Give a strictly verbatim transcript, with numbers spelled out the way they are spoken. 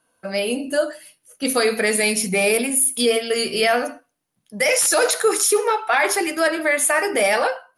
que foi o presente deles, e, ele, e ela deixou de curtir uma parte ali do aniversário dela